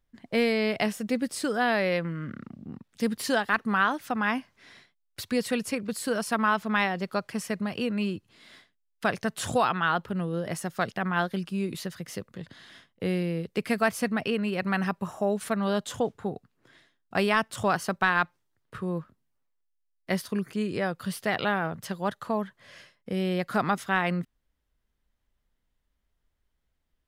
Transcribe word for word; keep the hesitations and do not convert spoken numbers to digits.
Øh, altså, det betyder, øh, det betyder ret meget for mig. Spiritualitet betyder så meget for mig, at jeg godt kan sætte mig ind i folk, der tror meget på noget. Altså folk, der er meget religiøse, for eksempel. Øh, det kan godt sætte mig ind i, at man har behov for noget at tro på. Og jeg tror så bare på astrologi og krystaller og tarotkort. Øh, jeg kommer fra en